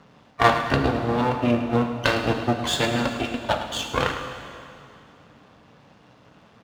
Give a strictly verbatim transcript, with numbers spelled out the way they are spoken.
After the war, he worked as a bookseller in Oxford.